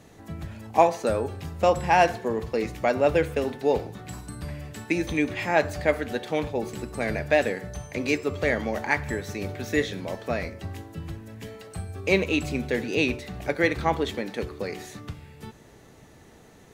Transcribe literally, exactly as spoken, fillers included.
Also, felt pads were replaced by leather-filled wool. These new pads covered the tone holes of the clarinet better and gave the player more accuracy and precision while playing. In eighteen thirty-eight, a great accomplishment took place.